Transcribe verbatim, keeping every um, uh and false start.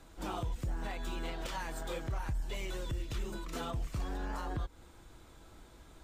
Packing and blast with rock, little do you know I'm a